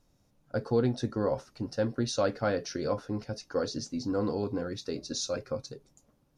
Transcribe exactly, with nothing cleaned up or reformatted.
According to Grof, contemporary psychiatry often categorizes these non-ordinary states as psychotic.